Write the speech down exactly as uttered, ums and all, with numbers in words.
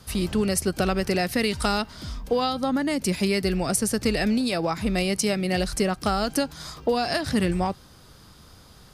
في تونس للطلبة الأفارقة وضمانات حياد المؤسسة الأمنية وحمايتها من الاختراقات وآخر المعطيات